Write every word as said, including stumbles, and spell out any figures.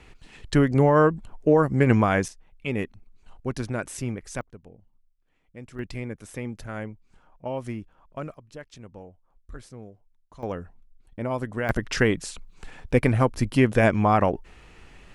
to ignore or minimize in it what does not seem acceptable, and to retain at the same time all the unobjectionable personal color and all the graphic traits that can help to give that model